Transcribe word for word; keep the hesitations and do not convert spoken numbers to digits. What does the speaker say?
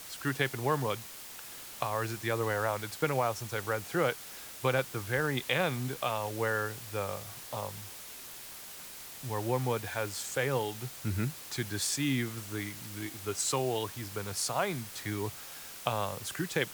Screwtape and Wormwood, uh, or is it the other way around? It's been a while since I've read through it, but at the very end, uh, where the um, where Wormwood has failed mm-hmm. to deceive the, the the soul he's been assigned to, uh, Screwtape